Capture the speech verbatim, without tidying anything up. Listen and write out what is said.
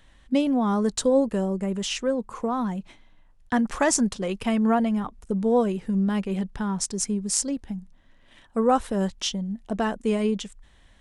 Meanwhile the tall girl gave a shrill cry, and presently came running up the boy whom Maggie had passed as he was sleeping, a rough urchin about the age of